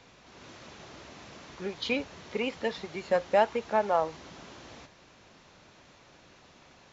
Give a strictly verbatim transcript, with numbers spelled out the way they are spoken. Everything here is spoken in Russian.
включи триста шестьдесят пятый канал.